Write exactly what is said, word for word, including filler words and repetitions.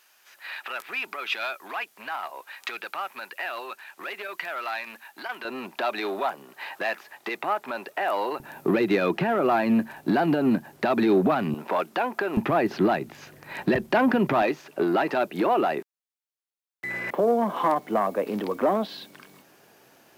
For a free brochure right now to Department L, Radio Caroline, London W one. That's Department L, Radio Caroline, London W one for Duncan Price lights. Let Duncan Price light up your life. Pour hop lager into a glass.